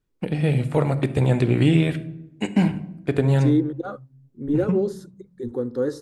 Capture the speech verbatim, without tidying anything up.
eh, forma que tenían de vivir, que Sí, tenían. mira, mira Ujú, vos, en cuanto a